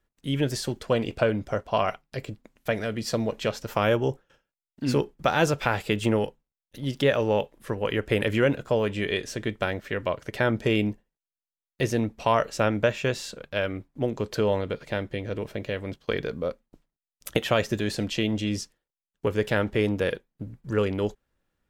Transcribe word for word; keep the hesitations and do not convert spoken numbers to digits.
even if they sold twenty pounds per part, I could think that would be somewhat justifiable. Mm. So, but as a package, you know, you get a lot for what you're paying. If you're into Call of Duty, it's a good bang for your buck. The campaign is in parts ambitious. Um, won't go too long about the campaign because I don't think everyone's played it, but it tries to do some changes with the campaign that really no